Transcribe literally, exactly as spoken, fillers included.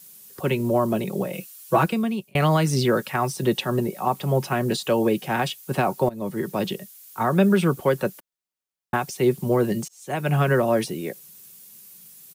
putting more money away. Rocket Money analyzes your accounts to determine the optimal time to stow away cash without going over your budget. Our members report that the app saved more than seven hundred dollars a year.